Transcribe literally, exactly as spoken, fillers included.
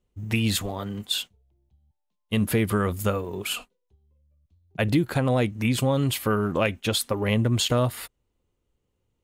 these ones in favor of those. I do kind of like these ones for like just the random stuff.